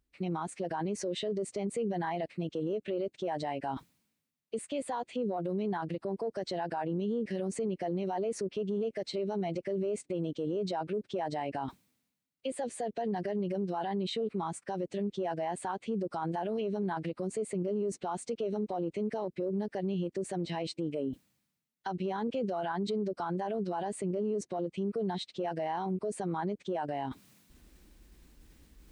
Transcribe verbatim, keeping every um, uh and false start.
ने मास्क लगाने, social distancing बनाए रखने के लिए प्रेरित किया जाएगा। इसके साथ ही वार्डों में नागरिकों को कचरा गाड़ी में ही घरों से निकलने वाले सूखे गीले कचरे व मेडिकल वेस्ट देने के लिए जागरूक किया जाएगा। इस अवसर पर नगर निगम द्वारा निःशुल्क मास्क का वितरण किया गया। साथ ही दुकानदारों एवं नागरिकों से सिंगल यूज प्लास्टिक एवं पॉलीथीन का उपयोग न करने हेतु समझाइश दी गई। अभियान के दौरान जिन दुकानदारों द्वारा सिंगल यूज पॉलीथीन को नष्ट किया गया उनको सम्मानित किया गया।